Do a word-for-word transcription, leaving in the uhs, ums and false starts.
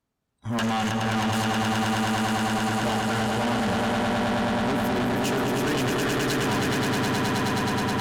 Harmonic Hopefully your church is